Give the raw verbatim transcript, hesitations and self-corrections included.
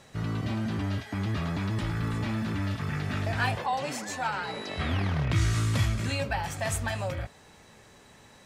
I always try. Do your best, that's my motto.